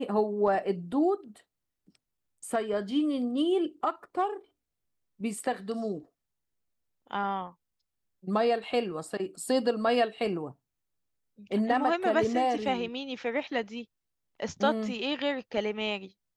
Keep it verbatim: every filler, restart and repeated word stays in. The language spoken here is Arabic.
هو الدود صيادين النيل اكتر بيستخدموه، اه الميه الحلوه، صي- صيد الميه الحلوه. انما المهم بس انت الكاليماري فاهميني في الرحلة دي مم. اصطادتي ايه غير الكاليماري؟